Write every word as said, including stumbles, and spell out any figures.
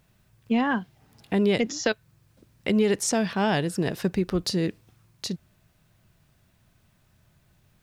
Yeah. And yet it's so and yet it's so hard, isn't it, for people to